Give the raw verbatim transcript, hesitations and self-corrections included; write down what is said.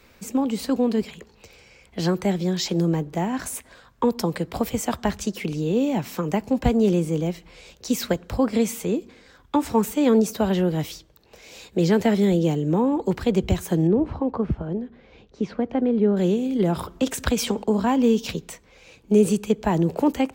du second degré. J'interviens chez Nomade d'Ars en tant que professeur particulier afin d'accompagner les élèves qui souhaitent progresser en français et en histoire et géographie. Mais j'interviens également auprès des personnes non francophones qui souhaitent améliorer leur expression orale et écrite. N'hésitez pas à nous contacter